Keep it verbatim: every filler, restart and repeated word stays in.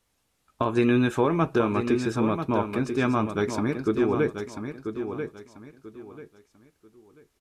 Av din uniform att döma tycks det som att makens diamantverksamhet går dåligt.